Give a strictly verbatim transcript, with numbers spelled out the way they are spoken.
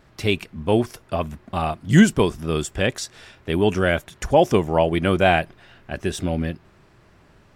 take both of, uh, use both of those picks. They will draft twelfth overall. We know that at this moment.